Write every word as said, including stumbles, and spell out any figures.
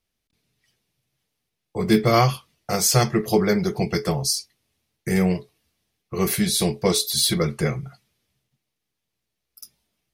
Au départ, un simple problème de compétence, Eon refuse son poste subalterne.